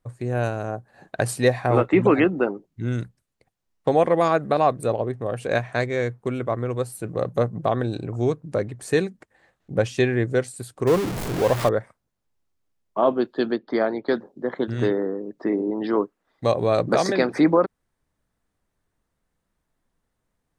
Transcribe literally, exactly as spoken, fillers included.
وفيها أسلحة وكل لطيفة حاجة. جدا. مم. فمرة بعد بلعب زي العبيط، ما بعملش أي حاجة، كل اللي بعمله بس ب... ب... بعمل فوت، بجيب سلك، بشتري ريفرس سكرول وأروح أبيعها. اه بت, بت يعني كده داخل ت... مم. تنجوي. ب... ب... بس كان بعمل. في برضه